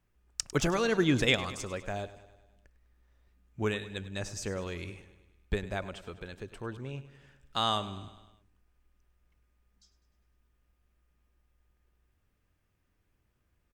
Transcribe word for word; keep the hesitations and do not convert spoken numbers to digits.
which I really never use Aeon, so like that wouldn't have necessarily been that much of a benefit towards me. Um,